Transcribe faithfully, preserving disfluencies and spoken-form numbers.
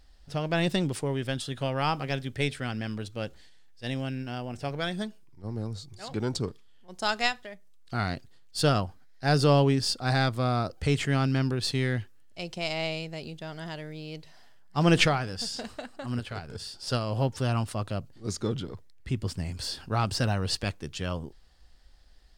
Talk about anything before we eventually call Rob? I got to do Patreon members, but does anyone uh, want to talk about anything? No, man. Let's, let's nope. get into it. We'll talk after. All right. So, as always, I have uh, Patreon members here. A K A that you don't know how to read. I'm going to try this. I'm going to try this. So, hopefully I don't fuck up. Let's go, Joe. People's names. Rob said I respect it, Joe.